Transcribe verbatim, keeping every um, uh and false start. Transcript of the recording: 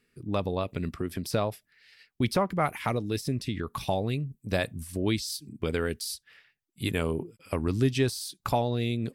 level up and improve himself. We talk about how to listen to your calling, that voice, whether it's, you know, a religious calling